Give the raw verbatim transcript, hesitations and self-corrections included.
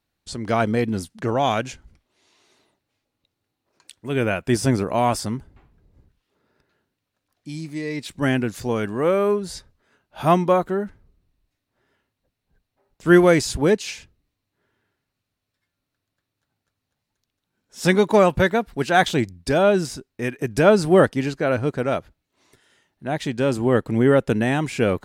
some guy made in his garage. Look at that. These things are awesome. E V H branded Floyd Rose, humbucker, three-way switch, single coil pickup, which actually does, it, it does work. You just got to hook it up. It actually does work. When we were at the NAMM show